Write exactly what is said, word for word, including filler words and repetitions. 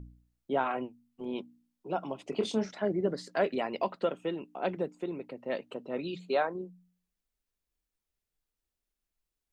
يعني لا ما افتكرش ان انا شفت حاجه جديده، بس أ- يعني اكتر فيلم اجدد فيلم كتا... كتاريخ يعني.